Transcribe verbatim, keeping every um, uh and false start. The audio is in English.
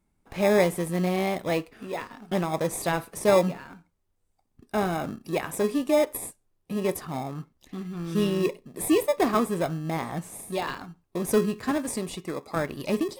Paris, isn't it? Like, yeah. And all this stuff. So, yeah. Um, yeah, so he gets, he gets home. Mm-hmm. He sees that the house is a mess. Yeah. So he kind of assumes she threw a party. I think he